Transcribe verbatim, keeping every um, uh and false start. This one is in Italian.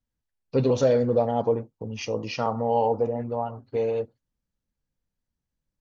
Poi tu lo sai, vengo da Napoli, quindi sto, diciamo, vedendo anche